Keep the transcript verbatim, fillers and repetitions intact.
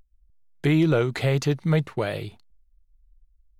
Be located midway.